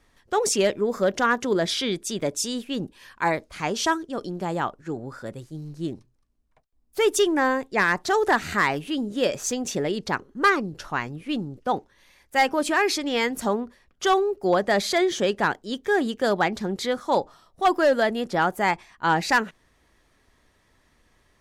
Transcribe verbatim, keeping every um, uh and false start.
东协如何抓住了世纪的机运，而台商又应该要如何的因应？最近呢，亚洲的海运业兴起了一场慢船运动。在过去二十年，从中国的深水港一个一个完成之后，货柜轮你只要在呃上海